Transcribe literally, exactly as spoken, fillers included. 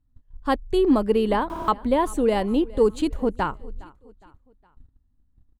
हत्ती मगरीला आपल्या सुळ्यांनी टोचीत होता.